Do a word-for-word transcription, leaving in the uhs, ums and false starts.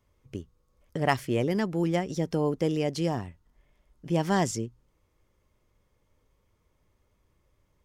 Γράφει Έλενα Μπούλια για το o.gr. Διαβάζει